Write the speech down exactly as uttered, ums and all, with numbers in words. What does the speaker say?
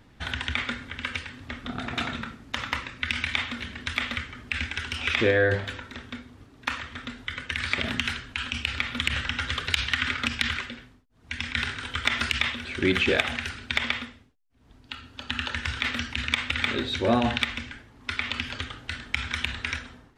um, share some to reach out as well.